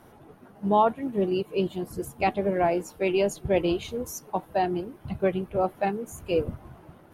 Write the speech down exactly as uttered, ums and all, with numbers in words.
Modern relief agencies categorize various gradations of famine according to a famine scale.